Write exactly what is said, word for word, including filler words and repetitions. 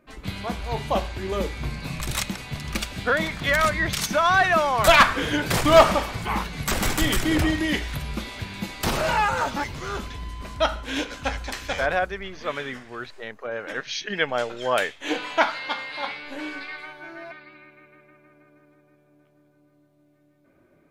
What? Oh fuck, reload. Bring out your sidearm! Ah! Me, me, me, me! That had to be some of the worst gameplay I've ever seen in my life.